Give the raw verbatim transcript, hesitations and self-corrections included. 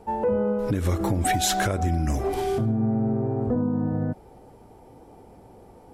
ne va confisca din nou.